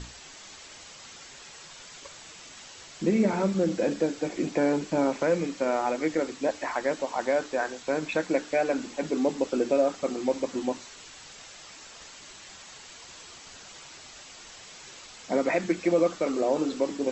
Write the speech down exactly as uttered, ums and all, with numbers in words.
ليه يا عم؟ انت انت انت انت, انت فاهم؟ انت على فكره بتنقي حاجات وحاجات، يعني فاهم؟ شكلك فعلا بتحب المطبخ الايطالي اكتر من المطبخ المصري. انا بحب الكبد اكتر من القوانص برضه.